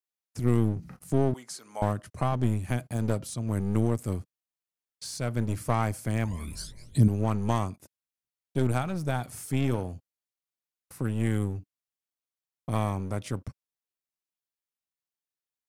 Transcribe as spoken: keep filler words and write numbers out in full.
through four weeks in March, probably ha- end up somewhere north of seventy-five families in one month. Dude, how does that feel for you? Um, that you're